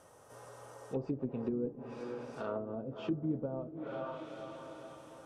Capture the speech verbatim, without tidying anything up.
We'll see if we can do it. Uh, it should be about